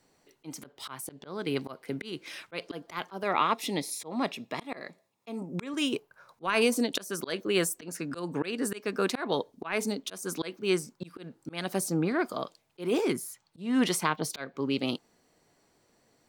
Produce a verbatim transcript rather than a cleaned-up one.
into the possibility of what could be, right? Like that other option is so much better. And really, why isn't it just as likely as things could go great as they could go terrible? Why isn't it just as likely as you could manifest a miracle? It is. You just have to start believing.